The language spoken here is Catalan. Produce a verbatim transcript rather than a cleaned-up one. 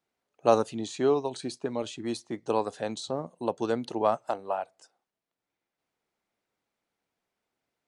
La definició del sistema arxivístic de la defensa la podem trobar en l'art.